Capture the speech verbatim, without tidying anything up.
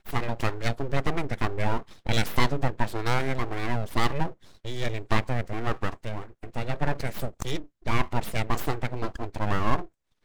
o sea, lo cambia completamente, cambia el estatus del personaje, la manera de usarlo y el impacto que tiene en la partida. Entonces yo creo que su kit ya por sí es bastante como controlador